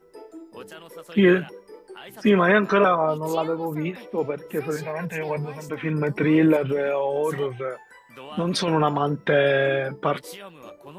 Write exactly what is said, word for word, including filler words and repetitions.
Sì, sì, ma io ancora non l'avevo visto perché solitamente io guardo sempre film thriller o horror. Non sono un amante par-